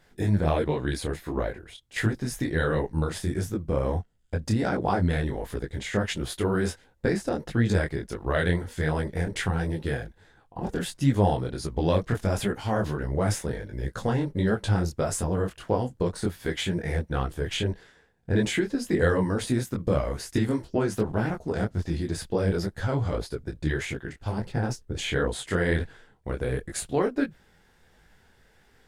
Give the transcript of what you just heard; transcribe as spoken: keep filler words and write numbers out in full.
Invaluable resource for writers. Truth is the arrow, mercy is the bow. A D I Y manual for the construction of stories based on three decades of writing, failing, and trying again. Author Steve Almond is a beloved professor at Harvard and Wesleyan and the acclaimed New York Times bestseller of twelve books of fiction and nonfiction. And in Truth is the Arrow, Mercy is the Bow, Steve employs the radical empathy he displayed as a co-host of the Dear Sugars podcast with Cheryl Strayed, where they explored the